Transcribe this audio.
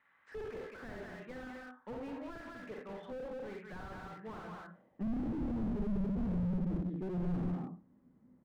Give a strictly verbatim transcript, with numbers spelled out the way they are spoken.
Skip it, crazy, yeah. Only one to get the whole three thousand one.